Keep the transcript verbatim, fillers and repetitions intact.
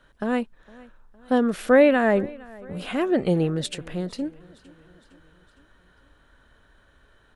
I... I'm afraid I... we haven't any, Mister Panton.